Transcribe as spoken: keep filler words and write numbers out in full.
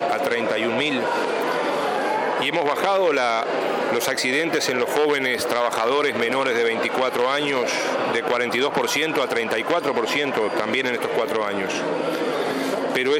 a treinta y un mil. Y hemos bajado la, los accidentes en los jóvenes trabajadores menores de veinticuatro años de cuarenta y dos por ciento a treinta y cuatro por ciento también en estos cuatro años. Pero